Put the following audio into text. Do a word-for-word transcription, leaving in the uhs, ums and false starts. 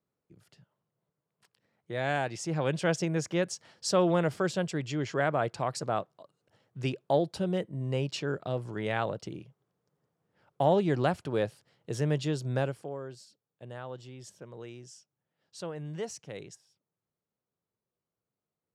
Yeah, do you see how interesting this gets? So when a first century Jewish rabbi talks about the ultimate nature of reality, all you're left with is images, metaphors, analogies, similes. So in this case,